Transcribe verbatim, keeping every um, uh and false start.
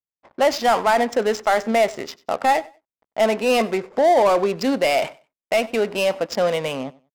let's jump right into this first message, okay? And again, before we do that, thank you again for tuning in.